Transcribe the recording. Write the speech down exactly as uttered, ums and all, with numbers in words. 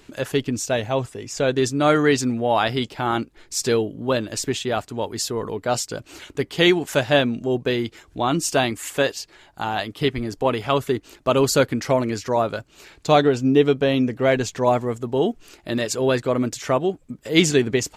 if he can stay healthy. So there's no reason why he can't still win, especially after what we saw at Augusta. The key for him will be, one, staying fit uh, and keeping his body healthy, but also controlling his driver. Tiger has never been the greatest driver of the ball, and that's always got him into trouble. Easily the best